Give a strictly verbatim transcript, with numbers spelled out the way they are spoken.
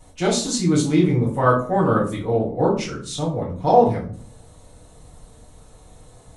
Just as he was leaving the far corner of the old orchard, someone called him.